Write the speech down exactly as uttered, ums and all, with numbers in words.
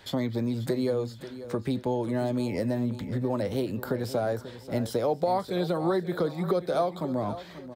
streams and these videos for people, you know what I mean? And then people want to hate and criticize and say, oh, boxing isn't rigged because you got the outcome wrong.